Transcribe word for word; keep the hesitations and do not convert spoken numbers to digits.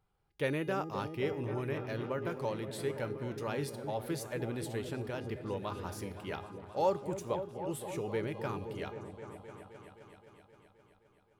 Canada آکے انہوں نے البرٹا کالج سے کمپیوٹرائزڈ آفس ایڈمنسٹریشن کا ڈپلومہ حاصل کیا اور کچھ وقت اس شعبے میں کام کیا۔